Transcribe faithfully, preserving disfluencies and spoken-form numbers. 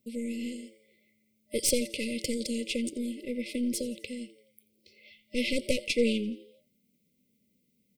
Over, uh, it's okay, I told her gently. Everything's okay. I had that dream.